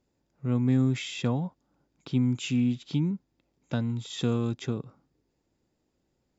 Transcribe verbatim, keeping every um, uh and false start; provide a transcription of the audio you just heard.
Runme Shaw Kum Chee Kin Tan Ser Cher